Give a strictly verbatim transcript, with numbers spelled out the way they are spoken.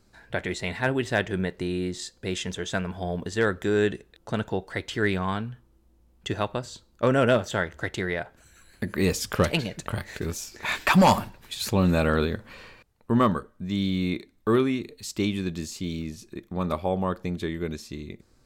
Doctor is saying, how do we decide to admit these patients or send them home? Is there a good clinical criterion to help us? Oh, no, no, sorry, criteria. Yes, correct. Dang it. Correct. It was, come on. We just learned that earlier. Remember, the early stage of the disease, one of the hallmark things that you're going to see